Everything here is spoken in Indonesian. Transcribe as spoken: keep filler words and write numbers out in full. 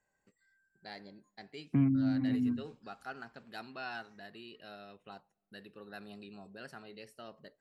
Nah, nanti hmm. uh, dari situ bakal nangkep gambar dari uh, plat dari program yang di mobile sama di desktop.